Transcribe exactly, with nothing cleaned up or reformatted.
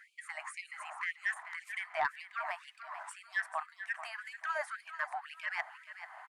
Elecciones internas en el Frente Amplio por México, sin más por compartir dentro de su agenda pública.